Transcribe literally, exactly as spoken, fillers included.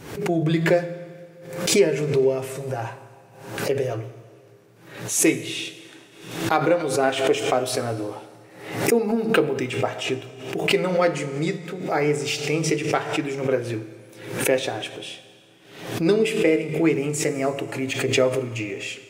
República que ajudou a fundar. É belo. seis. Abramos aspas para o senador. Eu nunca mudei de partido, porque não admito a existência de partidos no Brasil. Fecha aspas. Não esperem coerência nem autocrítica de Álvaro Dias.